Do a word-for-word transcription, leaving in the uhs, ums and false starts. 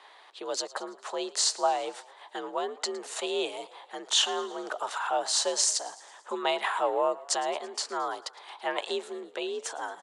He was a complete slave, and went in fear and trembling of her sister, who made her work day and night, and even beat her,